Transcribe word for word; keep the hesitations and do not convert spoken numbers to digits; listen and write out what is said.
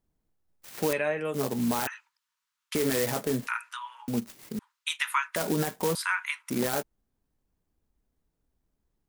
fuera de lo normal que me deja pensando muchísimo. Y te falta una cosa, entidad